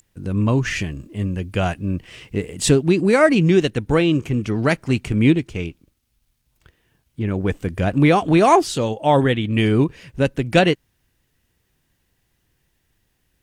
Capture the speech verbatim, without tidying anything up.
the motion in the gut. And it, so we, we already knew that the brain can directly communicate, you know, with the gut. And we all, we also already knew that the gut